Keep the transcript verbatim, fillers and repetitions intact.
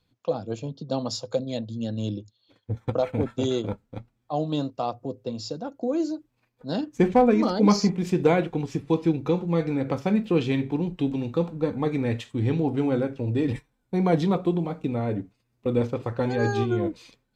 Claro, a gente dá uma sacaneadinha nele para poder aumentar a potência da coisa, né? Você fala isso Mas... com uma simplicidade, como se fosse um campo magnético, passar nitrogênio por um tubo num campo magnético e remover um elétron dele. Imagina todo o maquinário para dar essa sacaneadinha.